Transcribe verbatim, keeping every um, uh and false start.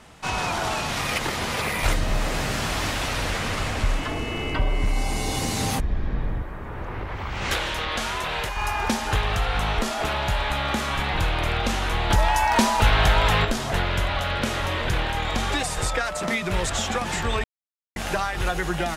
This has got to be the most structurally dive that I've ever done.